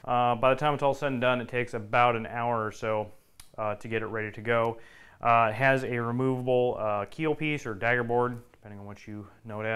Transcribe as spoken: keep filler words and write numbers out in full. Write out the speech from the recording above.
Uh, by the time it's all said and done, it takes about an hour or so uh, to get it ready to go. Uh, it has a removable uh, keel piece or dagger board, depending on what you know it as.